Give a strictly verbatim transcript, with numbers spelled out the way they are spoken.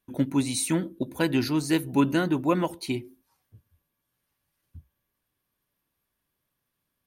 composition auprès de Joseph Bodin de Boismortier.